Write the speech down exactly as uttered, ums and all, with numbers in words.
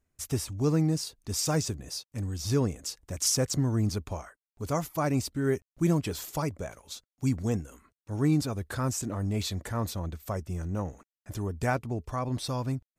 It's this willingness, decisiveness, and resilience that sets Marines apart. With our fighting spirit, we don't just fight battles, we win them. Marines are the constant our nation counts on to fight the unknown. And through adaptable problem solving,